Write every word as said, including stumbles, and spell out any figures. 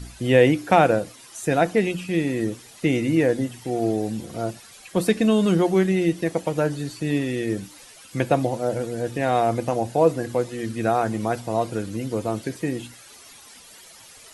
E aí, cara, será que a gente teria ali, tipo. ah, tipo, eu sei que no, no jogo ele tem a capacidade de se. Metamor eh, eh, tem a metamorfose, né? Ele pode virar animais, falar outras línguas, tá? Não sei se